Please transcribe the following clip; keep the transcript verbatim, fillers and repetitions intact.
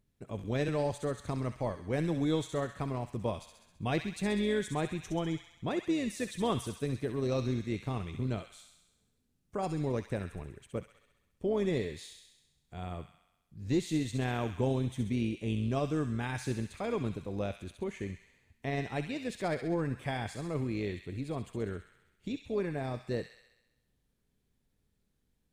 of when it all starts coming apart, when the wheels start coming off the bus. Might be ten years, might be twenty, might be in six months if things get really ugly with the economy. Who knows? Probably more like ten or twenty years. But point is, uh, this is now going to be another massive entitlement that the left is pushing. And I give this guy Oren Cass, I don't know who he is, but he's on Twitter. He pointed out that